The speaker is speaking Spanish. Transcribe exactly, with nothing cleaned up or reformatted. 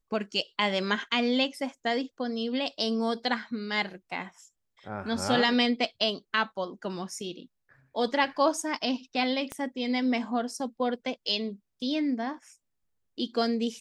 porque además Alexa está disponible en otras marcas, Ajá. no solamente en Apple como Siri. Otra cosa es que Alexa tiene mejor soporte en tiendas y con distintos